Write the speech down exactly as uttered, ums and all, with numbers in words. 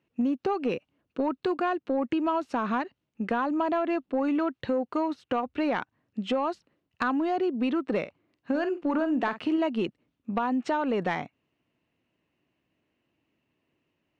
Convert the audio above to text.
ᱱᱤᱛᱚᱜ ᱜᱮ ᱯᱚᱨᱛᱩᱜᱟᱞ ᱯᱚᱨᱴᱤᱢᱟᱣ ᱥᱟᱦᱟᱨ ᱜᱟᱞᱢᱟᱨᱟᱣ ᱨᱮ ᱯᱳᱭᱞᱳ ᱴᱷᱟᱹᱣᱠᱟᱹ ᱥᱴᱚᱯ ᱨᱮᱭᱟᱜ ᱡᱚᱥ ᱟᱢᱩᱭᱟᱨᱤ ᱵᱤᱨᱩᱫᱽ ᱨᱮ ᱦᱟᱹᱱ ᱯᱩᱨᱩᱱ ᱫᱟᱹᱠᱷᱤᱞ ᱞᱟᱹᱜᱤᱫ ᱵᱟᱱᱪᱟᱣ ᱞᱮᱫᱟᱭ ᱾